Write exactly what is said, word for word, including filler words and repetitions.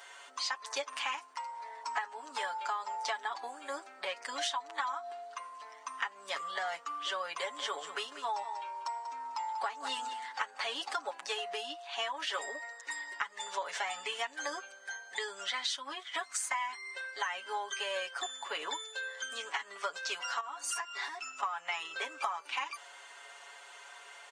sắp chết khát. Ta muốn nhờ con cho nó uống nước để cứu sống nó. Anh nhận lời rồi đến ruộng bí ngô. Quả nhiên anh thấy có một dây bí héo rũ. Anh vội vàng đi gánh nước. Đường ra suối rất xa, lại gồ ghề khúc khuỷu, nhưng anh vẫn chịu khó xách hết vò này đến vò khác.